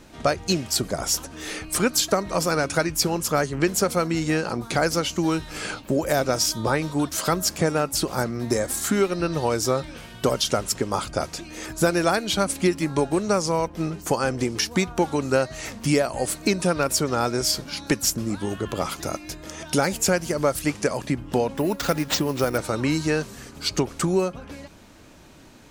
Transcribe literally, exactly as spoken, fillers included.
bei ihm zu Gast. Fritz stammt aus einer traditionsreichen Winzerfamilie am Kaiserstuhl, wo er das Weingut Franz Keller zu einem der führenden Häuser Deutschlands gemacht hat. Seine Leidenschaft gilt den Burgundersorten, vor allem dem Spätburgunder, die er auf internationales Spitzenniveau gebracht hat. Gleichzeitig aber pflegt er auch die Bordeaux-Tradition seiner Familie, Struktur,